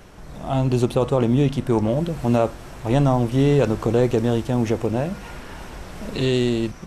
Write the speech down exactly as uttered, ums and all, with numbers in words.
Un des observatoires les mieux équipés au monde. On n'a rien à envier à nos collègues américains ou japonais. Et